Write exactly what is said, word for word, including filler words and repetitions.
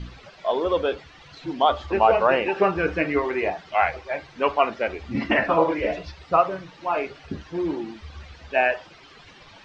a little bit too much for this my brain. This one's going to send you over the edge. All right. Okay? No pun intended. Yeah, over the edge. Southern flight proves that